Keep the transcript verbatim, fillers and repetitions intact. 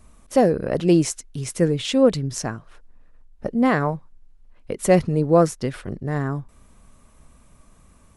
So, at least, he still assured himself. But now, it certainly was different now.